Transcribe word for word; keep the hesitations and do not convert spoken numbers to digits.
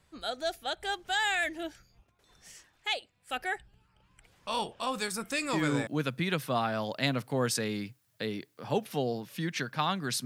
Motherfucker burn! Hey, fucker! Oh, oh, there's a thing over there. With a pedophile and, of course, a, a hopeful future congressman.